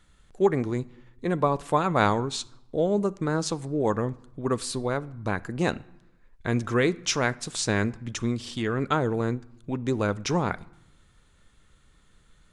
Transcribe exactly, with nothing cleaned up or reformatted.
Accordingly, in about five hours, all that mass of water would have swept back again, and great tracts of sand between here and Ireland would be left dry.